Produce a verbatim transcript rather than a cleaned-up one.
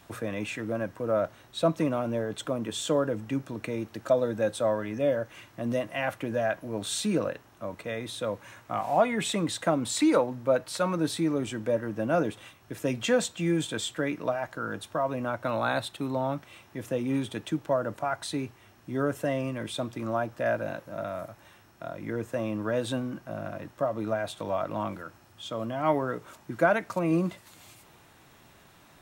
finish, you're going to put a something on there. It's going to sort of duplicate the color that's already there, and then after that we'll seal it. Okay, so uh, all your sinks come sealed, but some of the sealers are better than others. If they just used a straight lacquer, it's probably not going to last too long. If they used a two-part epoxy, urethane, or something like that, uh, uh, uh, urethane resin, uh, it probably lasts a lot longer. So now we're we've got it cleaned.